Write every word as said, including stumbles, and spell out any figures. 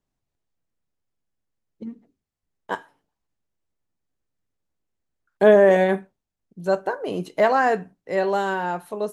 É, exatamente. Ela, ela falou